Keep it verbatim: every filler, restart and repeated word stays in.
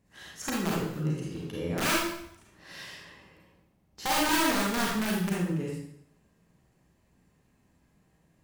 선물을 보내드릴게요. 전화 하나 하나 하는데